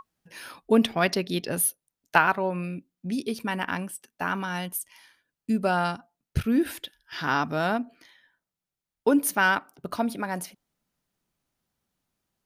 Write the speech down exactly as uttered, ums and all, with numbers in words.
Und heute geht es darum, wie ich meine Angst damals überprüft habe. Und zwar bekomme ich immer ganz viel